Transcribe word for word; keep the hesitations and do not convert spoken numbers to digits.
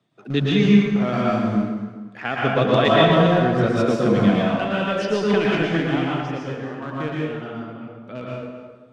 Did you, um, have the Bud Light one yet, or is that still coming out? Uh, that's still kind of trickling out. It's like the market. Um, but